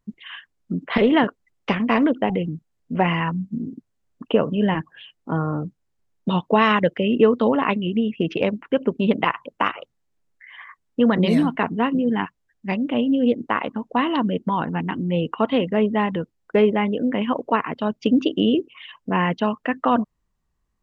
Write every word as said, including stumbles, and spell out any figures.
thấy là cáng đáng được gia đình, và kiểu như là ờ, bỏ qua được cái yếu tố là anh ấy đi thì chị em tiếp tục như hiện đại hiện tại. Nhưng mà nếu như mà Dạ. cảm giác như là gánh cái như hiện tại nó quá là mệt mỏi và nặng nề, có thể gây ra được gây ra những cái hậu quả cho chính chị ý và cho các con